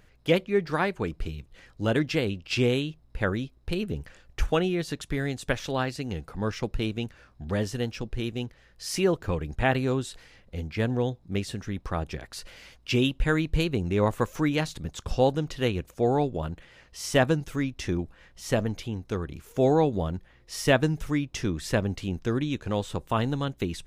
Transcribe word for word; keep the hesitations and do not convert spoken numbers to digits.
Get your driveway paved. Letter J, J. Perry Paving. twenty years experience specializing in commercial paving, residential paving, seal coating, patios, and general masonry projects. J. Perry Paving, they offer free estimates. Call them today at four oh one, seven three two, one seven three oh, four oh one, seven three two, one seven three oh. You can also find them on Facebook.